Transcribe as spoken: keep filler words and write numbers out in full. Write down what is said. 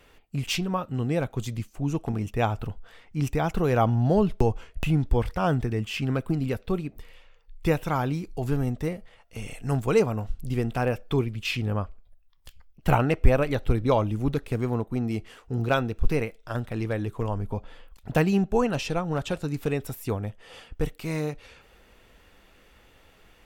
Il cinema non era così diffuso come il teatro. Il teatro era molto più importante del cinema e quindi gli attori teatrali ovviamente eh, non volevano diventare attori di cinema, tranne per gli attori di Hollywood, che avevano quindi un grande potere anche a livello economico. Da lì in poi nascerà una certa differenziazione, perché